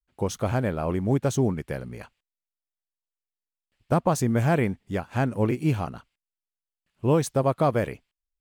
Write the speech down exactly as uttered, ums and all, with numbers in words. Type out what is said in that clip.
koska hänellä oli muita suunnitelmia. Tapasimme Harryn ja hän oli ihana. Loistava kaveri.